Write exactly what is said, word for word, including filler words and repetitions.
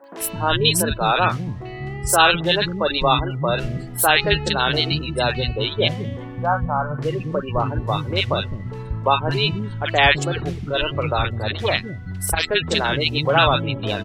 स्थानीय सरकारां सार्वजनिक परिवहन पर साइकिल चलाने की इजाजत दी है या सार्वजनिक परिवहन वाहने पर बाहरी अटैचमेंट उपकरण प्रदान करिए साइकिल चलाने की बढ़ावा दी है।